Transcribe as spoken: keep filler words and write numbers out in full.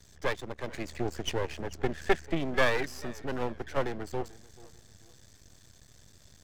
on the country's fuel situation. It's been fifteen days since Mineral and Petroleum Resources